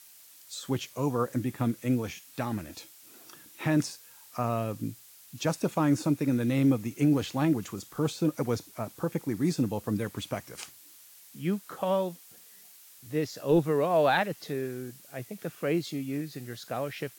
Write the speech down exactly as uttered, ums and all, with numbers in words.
switch over and become English dominant. Hence, um, justifying something in the name of the English language was person was uh, perfectly reasonable from their perspective. You call this overall attitude, I think the phrase you use in your scholarship